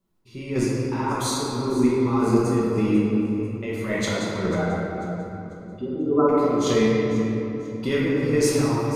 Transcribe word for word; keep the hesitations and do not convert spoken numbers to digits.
He is absolutely positively a franchise quarterback. Given the right coaching, given his health,